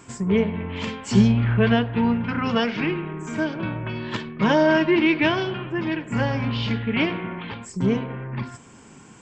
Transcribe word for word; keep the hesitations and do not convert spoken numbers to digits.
весне тихо на тундру ложится, по берегам замерзающих рек снег